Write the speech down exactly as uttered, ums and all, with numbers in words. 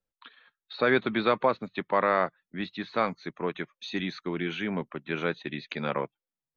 Совету Безопасности пора ввести санкции против сирийского режима и поддержать сирийский народ.